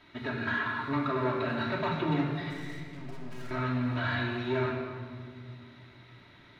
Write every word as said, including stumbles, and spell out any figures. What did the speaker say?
näiden hankaluoltaina tapahtumia, ja